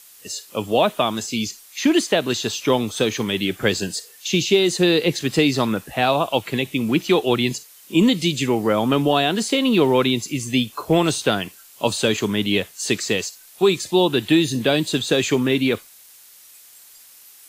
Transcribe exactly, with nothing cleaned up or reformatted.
of why pharmacies should establish a strong social media presence. She shares her expertise on the power of connecting with your audience in the digital realm and why understanding your audience is the cornerstone of social media success. We explore the do's and don'ts of social media